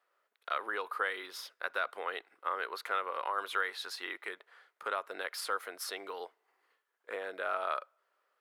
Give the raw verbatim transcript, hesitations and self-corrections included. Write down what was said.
a real craze at that point. Um, it was kind of an arms race to see who could put out the next surfing single. And uh,